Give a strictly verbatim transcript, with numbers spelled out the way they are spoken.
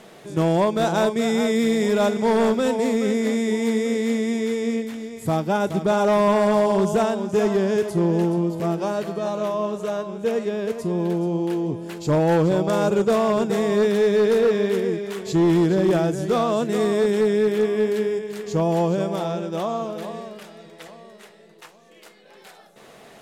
نام امیر المومنین فقط برازنده تو، فقط برازنده تو، شاه مردانه شیر یزدانه، شاه مردانه.